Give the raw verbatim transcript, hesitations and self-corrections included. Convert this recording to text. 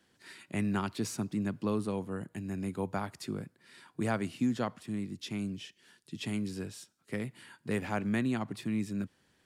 and not just something that blows over and then they go back to it. We have a huge opportunity to change, to change this, okay? They've had many opportunities in the